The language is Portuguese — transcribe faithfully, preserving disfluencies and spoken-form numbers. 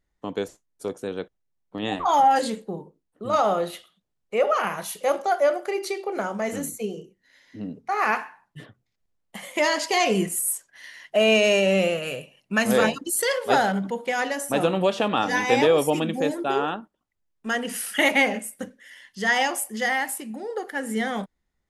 Uma pessoa que você já conhece? Lógico, Hum, lógico. Eu acho. Eu, tô- eu não critico, não, mas hum, assim, hum. tá. Eu acho que é isso. É, mas vai É. Mas, observando, porque olha mas eu só, não vou chamar, já é entendeu? o Eu vou segundo manifestar. manifesto, já é, o- já é a segunda ocasião